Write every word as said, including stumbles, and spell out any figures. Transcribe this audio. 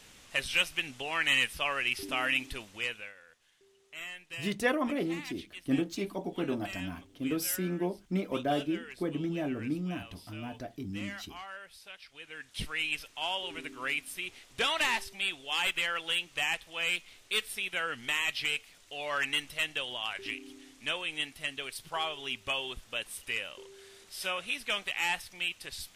has just been born and it's already starting to wither. Jitero amre hin chik, kendo chik oko kwedo ng'ata ng'at, kendo singo ni odagi kwed minyalo mi ng'ato ang'ata e nyim chik. There are such withered trees all over the Great Sea. Don't ask me why they're linked that way. It's either magic or Nintendo logic. Knowing Nintendo, it's probably both, but still. So he's going to ask me to